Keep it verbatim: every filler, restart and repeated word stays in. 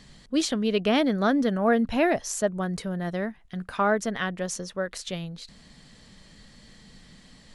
"We shall meet again in London or in Paris," said one to another, and cards and addresses were exchanged.